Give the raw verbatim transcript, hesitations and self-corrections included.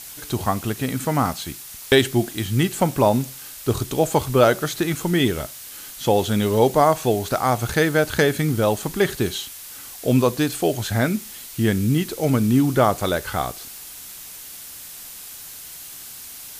toegankelijke informatie. Facebook is niet van plan de getroffen gebruikers te informeren, zoals in Europa volgens de A V G-wetgeving wel verplicht is, omdat dit volgens hen hier niet om een nieuw datalek gaat.